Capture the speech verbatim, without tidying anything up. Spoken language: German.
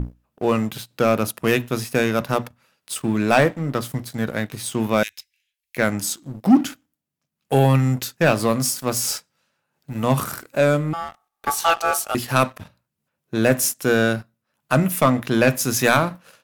und da das Projekt, was ich da gerade habe, zu leiten. Das funktioniert eigentlich soweit ganz gut. Und ja, sonst was noch ähm, passiert ist. Ich habe letzte, Anfang letztes Jahr